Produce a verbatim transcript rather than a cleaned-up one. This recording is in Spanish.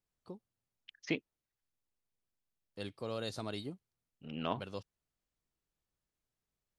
Sí, El color es amarillo, no, verdoso.